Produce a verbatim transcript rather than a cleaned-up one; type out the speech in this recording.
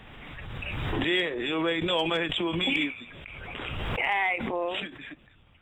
Yeah, you already know. I'm gonna hit you immediately. All right, boy.